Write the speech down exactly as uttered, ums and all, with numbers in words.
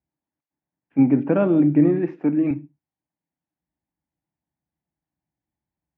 في انجلترا الجنيه الاسترليني.